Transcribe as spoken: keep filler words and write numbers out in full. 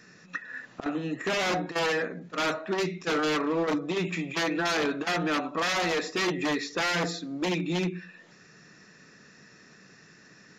Annunciate tra Twitter il dieci gennaio Damian Priest e J Styles, Biggie